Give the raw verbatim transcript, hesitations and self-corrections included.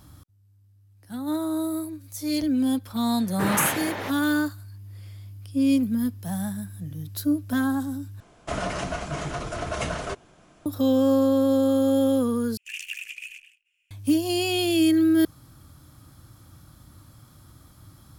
Quand il me prend dans ses bras, qu'il me parle tout bas, rose, il me